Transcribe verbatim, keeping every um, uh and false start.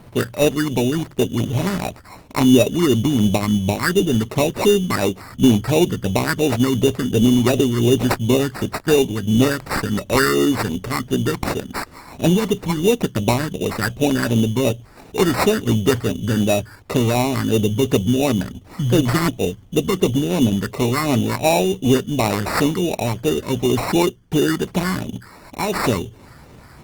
for every belief that we have. And yet we are being bombarded in the culture by being told that the Bible is no different than any other religious book. It's filled with myths and errors and contradictions. And yet if you look at the Bible, as I point out in the book, it is certainly different than the Quran or the Book of Mormon. For example, the Book of Mormon, the Quran, were all written by a single author over a short period of time. Also,